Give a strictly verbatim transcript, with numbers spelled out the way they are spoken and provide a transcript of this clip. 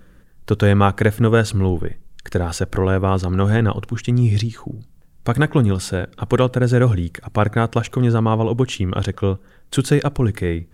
Toto je má krev nové smlouvy, která se prolévá za mnohé na odpuštění hříchů. Pak naklonil se a podal Tereze rohlík a párkrát laškovně zamával obočím a řekl: Cucej a polikej,